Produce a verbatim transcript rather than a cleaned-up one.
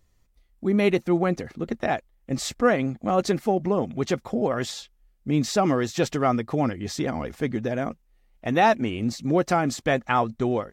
We made it through winter. Look at that. And spring, well, it's in full bloom, which, of course, means summer is just around the corner. You see how I figured that out? And that means more time spent outdoors.